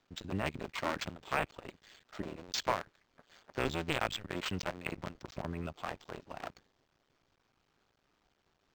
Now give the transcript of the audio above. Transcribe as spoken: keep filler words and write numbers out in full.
to the negative charge on the pi plate, creating a spark. Those are the observations I made when performing the pi plate lab.